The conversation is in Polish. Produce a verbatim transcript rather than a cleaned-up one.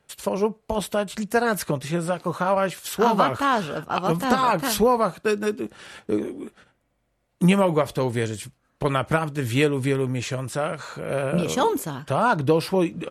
stworzył postać literacką. Ty się zakochałaś w słowach. Awatarze, w awatarze. Tak, tak, w słowach. Nie mogła w to uwierzyć. Po naprawdę wielu, wielu miesiącach... Miesiącach? Tak, doszło...